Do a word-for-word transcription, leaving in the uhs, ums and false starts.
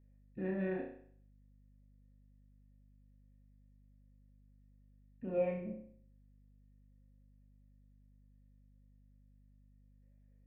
امم. يعني